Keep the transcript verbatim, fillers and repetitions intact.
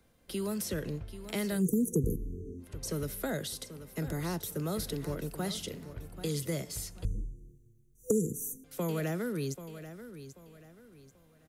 uncertain, and uncomfortable. So the first, and perhaps the most important question, is this. If, for whatever reason,